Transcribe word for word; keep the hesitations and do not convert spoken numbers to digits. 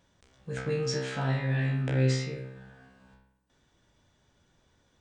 With wings of fire I embrace you.